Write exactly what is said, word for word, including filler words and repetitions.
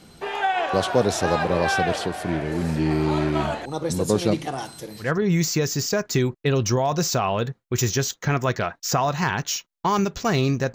La squadra è stata brava a saper soffrire, quindi una prestazione di carattere. Whatever your U C S is set to, it'll draw the solid, which is just kind of like a solid hatch, on the plane that